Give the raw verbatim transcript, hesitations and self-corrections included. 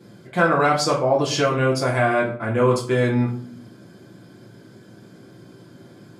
it kind of wraps up all the show notes I had. I know it's been